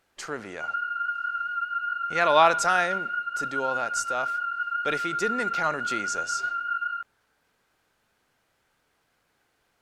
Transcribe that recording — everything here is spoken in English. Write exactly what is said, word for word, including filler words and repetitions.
trivia. He had a lot of time to do all that stuff, but if he didn't encounter Jesus,